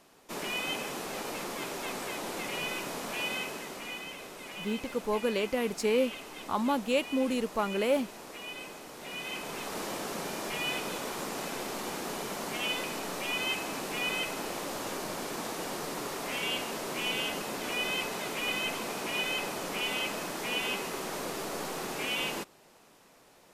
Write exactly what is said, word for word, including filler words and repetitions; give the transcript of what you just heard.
வீட்டுக்கு போக லேட் ஆயிடுச்சே, அம்மா கேட் மூடி இருப்பாங்களே.